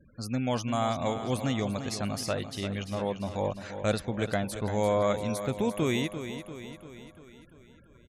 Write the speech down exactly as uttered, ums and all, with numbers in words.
З ним можна ознайомитися на сайті Міжнародного республіканського інституту. І